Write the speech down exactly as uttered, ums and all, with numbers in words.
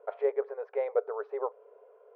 Jacobs in this game, but the receiver